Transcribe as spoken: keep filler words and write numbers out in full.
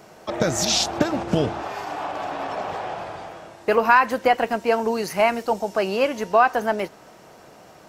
Estampou. Pelo rádio, o tetracampeão Lewis Hamilton, companheiro de Bottas na Mercedes.